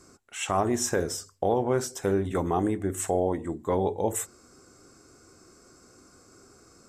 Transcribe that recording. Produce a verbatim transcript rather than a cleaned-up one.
Charlie says, "Always tell your mommy before you go off."